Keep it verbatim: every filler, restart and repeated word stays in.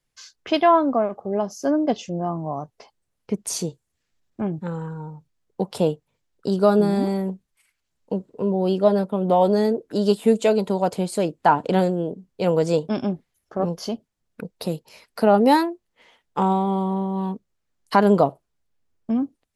필요한 걸 골라 쓰는 게 중요한 것 같아. 그치. 응. 아, 오케이. 응? 이거는, 음, 뭐, 이거는 그럼 너는 이게 교육적인 도구가 될 수 있다. 이런, 이런 거지? 응, 응. 응, 그렇지. 오케이. 그러면, 어, 다른 거. 응?